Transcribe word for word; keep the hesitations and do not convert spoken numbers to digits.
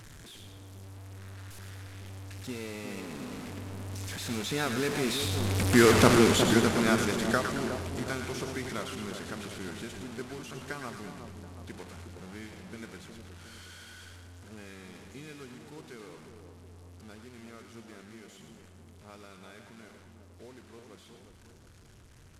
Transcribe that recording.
Και στην ουσία βλέπεις ποιότητα που είναι αθλητικά που ήταν τόσο πίκρα σε κάποιες περιοχές που δεν μπορούσαν καν να δουν τίποτα. Δηλαδή δεν έπαιξε. Ε, είναι λογικότερο να γίνει μια οριζόντια μείωση, αλλά να έχουν όλη πρόσβαση